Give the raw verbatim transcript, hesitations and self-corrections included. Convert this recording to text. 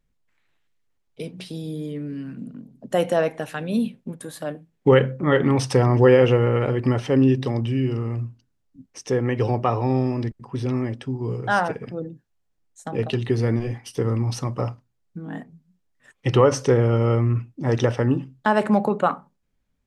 Et puis, hum, t'as été avec ta famille ou tout seul? Ouais, ouais, non, c'était un voyage euh, avec ma famille étendue. euh, c'était mes grands-parents, des cousins et tout. euh, Ah, c'était cool. il y a Sympa. quelques années. C'était vraiment sympa. Ouais. Et toi, c'était euh, avec la famille? Avec mon copain.